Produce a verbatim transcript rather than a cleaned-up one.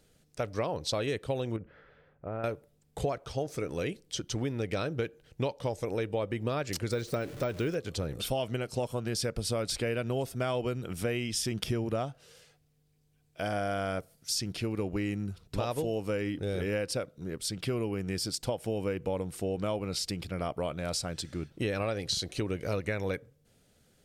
they've grown. So, yeah, Collingwood uh, quite confidently to, to win the game, but not confidently by a big margin because they just don't, don't do that to teams. Five-minute clock on this episode, Skeeter. North Melbourne v St Kilda. Uh, St Kilda win. Top Marvel? four v... Yeah, yeah it's at, yeah, St Kilda win this. It's top four v bottom four. Melbourne are stinking it up right now. Saints are good. Yeah, and I don't think St Kilda are going to let